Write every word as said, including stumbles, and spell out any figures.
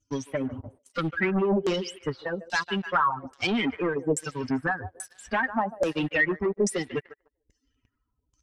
Savings. From premium gifts to show-stopping flowers and irresistible desserts. Start by saving thirty-three percent with